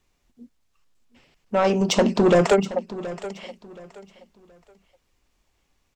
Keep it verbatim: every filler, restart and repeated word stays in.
No hay mucha altura, pero